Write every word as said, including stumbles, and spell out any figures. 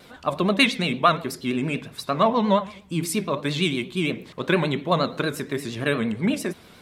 Автоматичний банківський ліміт встановлено, і всі платежі, які отримані понад тридцять тисяч гривень в місяць,